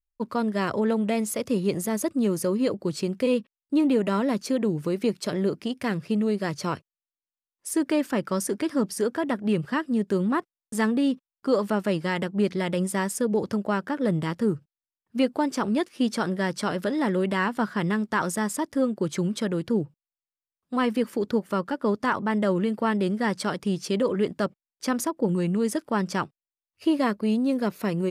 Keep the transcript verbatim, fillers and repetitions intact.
Một con gà ô lông đen sẽ thể hiện ra rất nhiều dấu hiệu của chiến kê, nhưng điều đó là chưa đủ với việc chọn lựa kỹ càng khi nuôi gà chọi. Sư kê phải có sự kết hợp giữa các đặc điểm khác như tướng mắt, dáng đi, cựa và vảy gà, đặc biệt là đánh giá sơ bộ thông qua các lần đá thử. Việc quan trọng nhất khi chọn gà chọi vẫn là lối đá và khả năng tạo ra sát thương của chúng cho đối thủ. Ngoài việc phụ thuộc vào các cấu tạo ban đầu liên quan đến gà chọi thì chế độ luyện tập, chăm sóc của người nuôi rất quan trọng. Khi gà quý nhưng gặp phải người